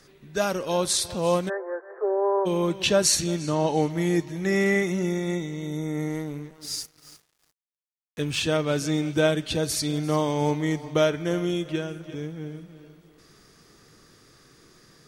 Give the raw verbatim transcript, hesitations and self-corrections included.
در آستانه تو کسی ناامید نیست. امشب از این در کسی ناامید بر نمیگرده.